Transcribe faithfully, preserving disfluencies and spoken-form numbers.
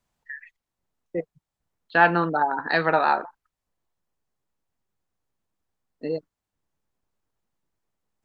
Já não dá, é verdade. É.